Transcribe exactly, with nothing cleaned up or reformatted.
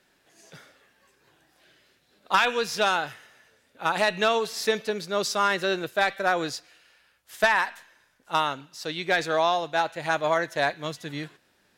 I was, uh, I had no symptoms, no signs other than the fact that I was fat. Um, so you guys are all about to have a heart attack, most of you.